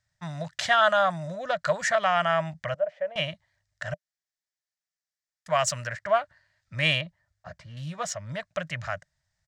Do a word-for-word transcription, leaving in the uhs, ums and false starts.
मुख्यानां मूलकौशलानां प्रदर्शने कर्मचारिणाम् आत्मविश्वासं दृष्ट्वा मे अतीव सम्यक् प्रतिभाति।